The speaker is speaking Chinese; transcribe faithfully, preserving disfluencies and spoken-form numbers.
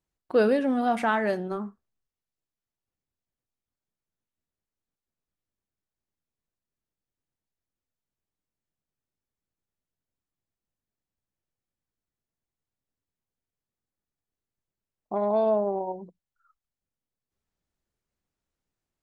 鬼为什么要杀人呢？哦，